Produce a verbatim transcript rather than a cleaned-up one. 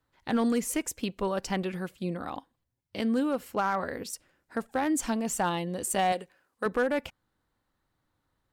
and only six people attended her funeral. In lieu of flowers, her friends hung a sign that said, Roberta